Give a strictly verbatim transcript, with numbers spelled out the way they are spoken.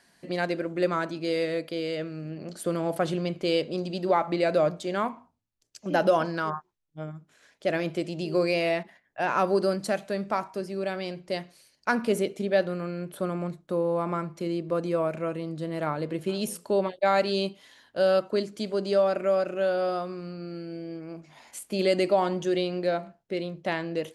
determinate problematiche che mh, sono facilmente individuabili ad oggi, no? Da Sì, sì, sì. donna, eh, chiaramente ti dico che eh, ha avuto un certo impatto sicuramente, anche se, ti ripeto, non sono molto amante dei body horror in generale, preferisco magari eh, quel tipo di horror ehm, stile The Conjuring, per intenderci.